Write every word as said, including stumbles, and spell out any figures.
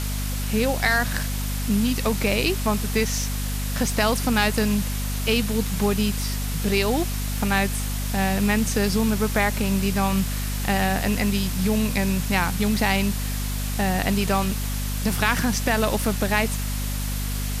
heel erg niet oké. Okay, want het is gesteld vanuit een able-bodied bril. Vanuit uh, mensen zonder beperking die dan uh, en, en die jong en ja, jong zijn uh, en die dan de vraag gaan stellen of we bereid